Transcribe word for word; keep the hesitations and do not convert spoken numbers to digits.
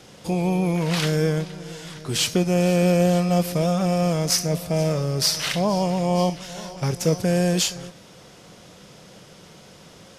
خونه گوش بده نفس نفس هام هر تپش